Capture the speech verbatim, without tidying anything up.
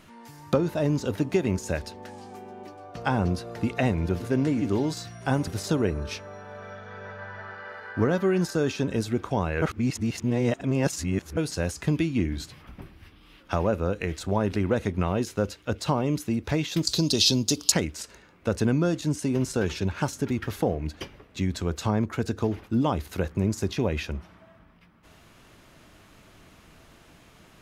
both ends of the giving set, and the end of the needles and the syringe. Wherever insertion is required, the process can be used. However, it's widely recognized that at times the patient's condition dictates that an emergency insertion has to be performed due to a time-critical, life-threatening situation.